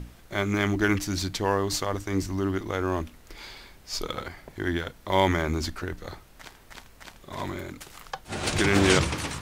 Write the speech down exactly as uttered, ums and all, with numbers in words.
and then we'll get into the tutorial side of things a little bit later on. So here we go. Oh man, there's a creeper. Oh man, get in here.